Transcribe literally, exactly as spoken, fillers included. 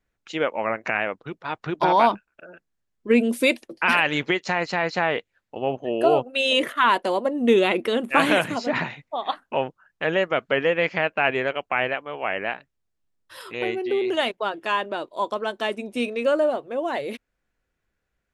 ที่แบบออกกำลังกายแบบพึบพับพึบอ๋อพับอ่ะริงฟิต อ่ารีเฟรชใช่ใช่ใช่ผมว่าโอ้โห ก็มีค่ะแต่ว่ามันเหนื่อยเกิน เออไปค่ะมันใช่พอผมเล่นแบบไปเล่นได้แค่ตาเดียวแล้วก็ไปแล้วไม่ไหวแล้วเหนื่อยมันมันจริงดูเหนื่อยกว่าการแบบออกกำลังกายจริงๆนี่ก็เลยแบบไม่ไหว